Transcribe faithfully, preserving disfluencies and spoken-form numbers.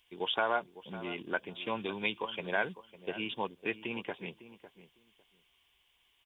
que gozaba de la atención de un médico general y asimismo de tres técnicas médicas.